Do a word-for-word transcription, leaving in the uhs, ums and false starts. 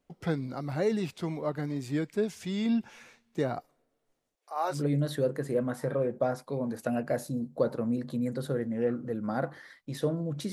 am Heiligtum organisierte, fiel der As Hay una ciudad que se llama Cerro de Pasco, donde están a casi cuatro mil quinientos sobre el nivel del mar, y son muchísimos